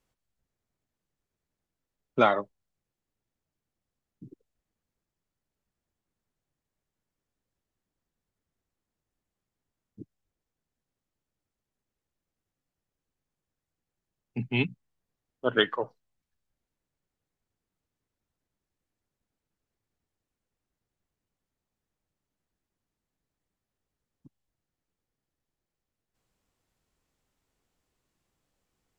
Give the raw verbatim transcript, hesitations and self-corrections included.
Claro. Ujú. Qué rico.